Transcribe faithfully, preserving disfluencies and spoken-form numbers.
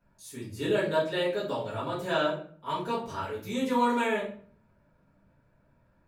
स्वित्झर्लंडांतल्या एका दोंगरामाथ्यार आमकां भारतीय जेवण मेळ्ळें.